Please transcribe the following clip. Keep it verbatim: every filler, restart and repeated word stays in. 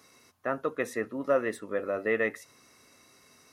tanto que se duda de su verdadera existencia.